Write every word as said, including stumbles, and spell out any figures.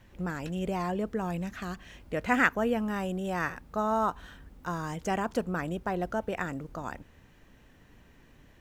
หมายนี้แล้วเรียบร้อยนะคะเดี๋ยวถ้าหากว่ายังไงเนี่ยก็จะรับจดหมายนี้ไปแล้วก็ไปอ่านดูก่อน